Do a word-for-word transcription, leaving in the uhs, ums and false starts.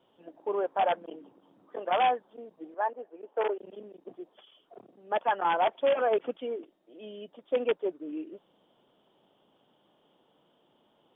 mukuru weparamende kuti ngavazvidzi vandizivisewo inini kuti matanho avatora ekuti tichengetedzwe